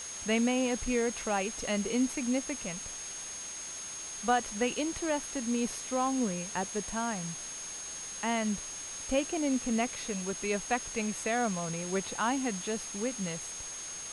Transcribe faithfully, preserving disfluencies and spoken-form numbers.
They may appear trite and insignificant, but they interested me strongly at the time, and, taken in connection with the affecting ceremony which I had just witnessed,